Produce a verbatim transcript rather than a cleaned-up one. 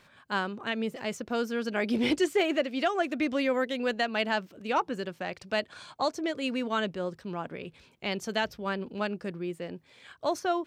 Um, I mean, I suppose there's an argument to say that if you don't like the people you're working with, that might have the opposite effect. But ultimately, we want to build camaraderie. And so that's one one good reason. Also,